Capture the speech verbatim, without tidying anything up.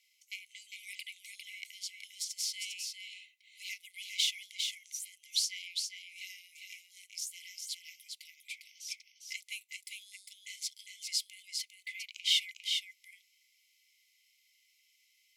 And no marketing marketing as I used to say, we have the reassurance assurance that they're saying, saying we have, we have is that as the backwards contrast. I think I think the goal has always been to create a sharp, a sharper.